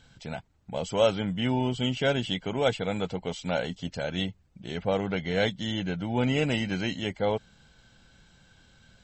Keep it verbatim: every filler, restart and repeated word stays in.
Masu wa'azin biyu sun share shekaru ashirin da takwas suna aiki tare da ya faro daga yaƙi da duk wani yanayi da zai iya kawo